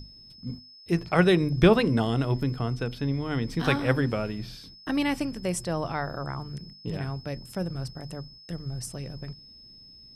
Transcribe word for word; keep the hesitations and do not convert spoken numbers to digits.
It, are they building non-open concepts anymore? I mean, it seems like um, everybody's. I mean, I think that they still are around, yeah. you know, but for the most part, they're they're mostly open.